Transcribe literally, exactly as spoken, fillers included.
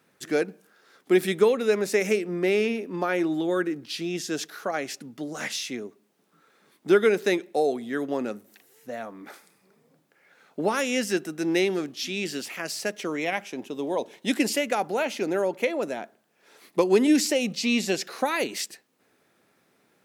It's good. But if you go to them and say, hey, may my Lord Jesus Christ bless you, they're going to think, oh, you're one of them. Why is it that the name of Jesus has such a reaction to the world? You can say God bless you, and they're okay with that. But when you say Jesus Christ,